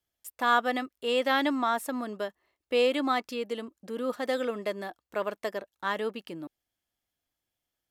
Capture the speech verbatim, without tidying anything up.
സ്ഥാപനം ഏതാനും മാസം മുൻപ് പേരുമാറ്റിയതിലും ദുരൂഹതകളുണ്ടെന്ന് പ്രവർത്തകർ ആരോപിക്കുന്നു.